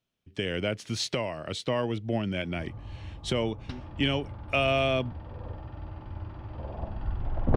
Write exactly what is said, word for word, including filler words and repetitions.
there. That's the star. A star was born that night. So, you know, uh,